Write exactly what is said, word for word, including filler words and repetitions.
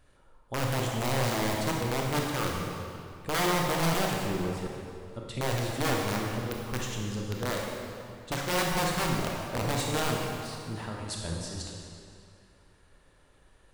One whose moral man took a lovely time, go on philosophically with it, obtain his view from the Christians of the day, describe his conduct and his surroundings, and how he spends his time.